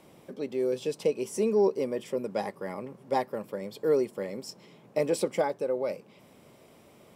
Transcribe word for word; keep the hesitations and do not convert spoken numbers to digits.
Simply do is just take a single image from the background, background frames, early frames, and just subtract it away.